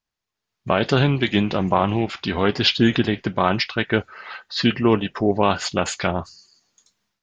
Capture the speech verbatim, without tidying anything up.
Weiterhin beginnt am Bahnhof die heute stillgelegte Bahnstrecke Szydło–Lipowa–Śląska.